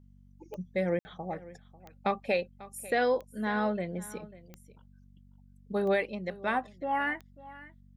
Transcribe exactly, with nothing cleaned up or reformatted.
Very hot. Okay, so now let me see. We were in the platform.